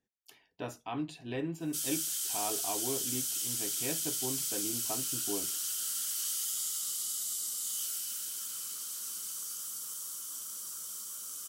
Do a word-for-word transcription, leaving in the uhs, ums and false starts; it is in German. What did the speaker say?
Das Amt Lenzen-Elbtalaue liegt im Verkehrsverbund Berlin-Brandenburg.